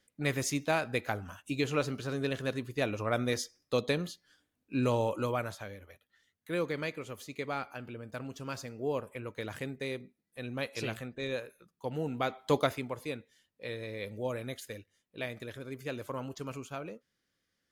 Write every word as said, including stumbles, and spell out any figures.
necesita de calma y que eso las empresas de inteligencia artificial, los grandes tótems, lo, lo van a saber ver. Creo que Microsoft sí que va a implementar mucho más en Word, en lo que la gente, en el, sí. en la gente común va, toca cien por ciento eh, en Word, en Excel, la inteligencia artificial de forma mucho más usable.